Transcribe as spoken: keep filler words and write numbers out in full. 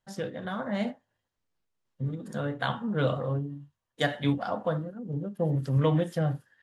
sửa cho nó đấy. Ừ, rồi tắm rửa rồi giặt giũ áo quần cho nó cũng rất cùng tùm lum hết trơn.